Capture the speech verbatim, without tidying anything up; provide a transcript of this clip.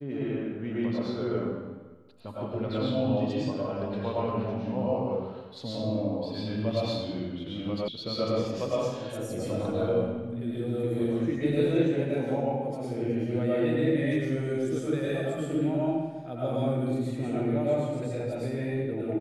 Et oui, parce que la population divisée par les trois régions du Nord, sont, c'est une vaste, c'est une vaste, c'est un vaste espace. Je suis désolé, je vais interrompre parce que je dois y aller, mais je souhaitais absolument avoir une position à l'égard sur cet aspect.